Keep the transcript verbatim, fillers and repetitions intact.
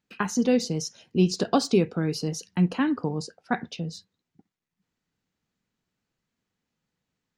Acidosis leads to osteoporosis and can cause fractures.